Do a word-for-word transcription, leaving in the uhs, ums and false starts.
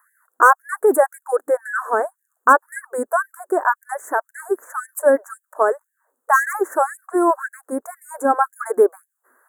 আপনাকে যাতে করতে না হয়, আপনার বেতন থেকে আপনার সাপ্তাহিক সঞ্চয়ের যোগফল তারাই স্বয়ংক্রিয়ভাবে কেটে নিয়ে জমা করে দেবে।